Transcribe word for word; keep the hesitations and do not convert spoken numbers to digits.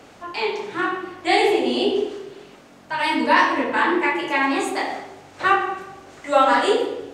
and hop. Dari sini tangan buka ke depan, kaki kanannya step, hop dua kali,